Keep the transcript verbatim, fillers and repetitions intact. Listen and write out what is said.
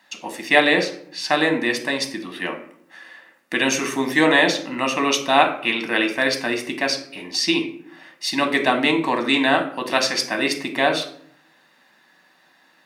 Los oficiales salen de esta institución, pero en sus funciones no solo está el realizar estadísticas en sí, sino que también coordina otras estadísticas